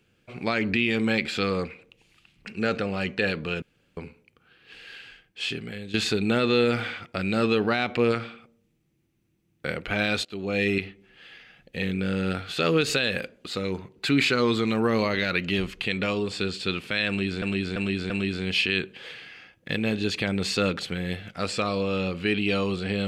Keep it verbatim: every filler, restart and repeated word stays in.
like D M X, uh, nothing like that. But um, shit, man, just another another rapper that passed away, and uh, so it's sad. So two shows in a row, I gotta give condolences to the families, families, families, families, and shit. And that just kind of sucks, man. I saw uh, videos of him